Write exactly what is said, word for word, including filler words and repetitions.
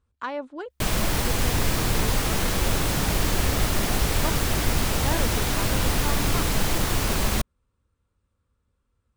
I have waited.